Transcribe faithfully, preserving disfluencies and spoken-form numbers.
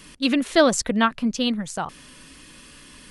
Even Phyllis could not contain herself.